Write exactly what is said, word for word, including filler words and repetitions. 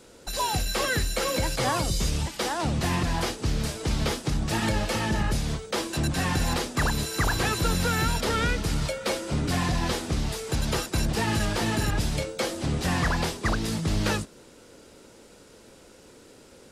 Let's go. Let's go. It's the bell ring.